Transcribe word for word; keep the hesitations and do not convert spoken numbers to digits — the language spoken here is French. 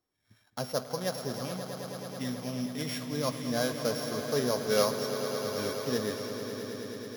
À sa première saison, ils vont échouer en finale face aux Thunderbirds de Philadelphie.